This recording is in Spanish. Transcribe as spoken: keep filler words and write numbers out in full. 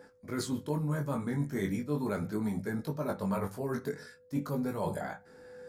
resultó nuevamente herido durante un intento para tomar Fort Ticonderoga.